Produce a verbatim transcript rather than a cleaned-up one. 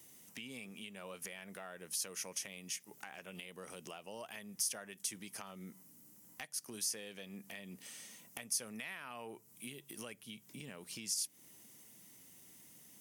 being, you know, a vanguard of social change at a neighborhood level and started to become exclusive. And, and, and so now, like, you, you know, he's